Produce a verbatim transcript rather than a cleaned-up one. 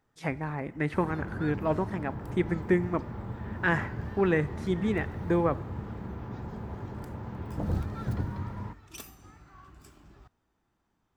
แข่งได้ในช่วงนั้นอะคือเราต้องแข่งกับทีมตึงๆแบบอ่ะพูดเลยทีมพี่เนี่ยดูแบบ